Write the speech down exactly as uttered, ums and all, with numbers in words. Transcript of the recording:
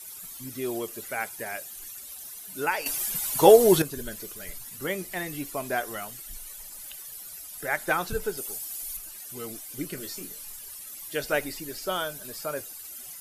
you deal with the fact that light goes into the mental plane, brings energy from that realm back down to the physical, where we can receive it. Just like you see the sun, and the sun is